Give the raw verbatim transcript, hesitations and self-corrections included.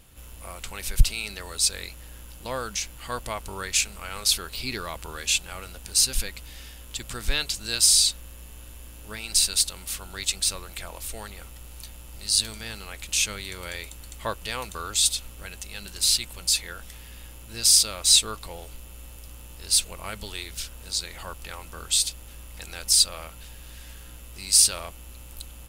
uh, twenty fifteen, there was a large HAARP operation, ionospheric heater operation, out in the Pacific to prevent this rain system from reaching Southern California. Let me zoom in and I can show you a HAARP downburst right at the end of this sequence here. This uh, circle is what I believe is a HAARP downburst, and that's uh, these uh,